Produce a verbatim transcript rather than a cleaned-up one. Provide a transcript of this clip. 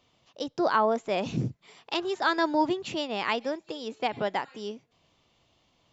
eh two hours eh and he's on a moving train eh I don't think it's that productive